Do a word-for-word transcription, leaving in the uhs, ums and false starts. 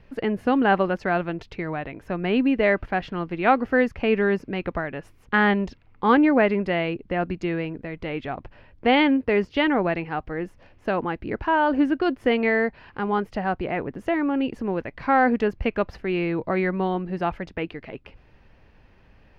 in some level that's relevant to your wedding. So maybe they're professional videographers, caterers, makeup artists, and on your wedding day they'll be doing their day job. Then there's general wedding helpers. So it might be your pal who's a good singer and wants to help you out with the ceremony, someone with a car who does pickups for you, or your mum who's offered to bake your cake.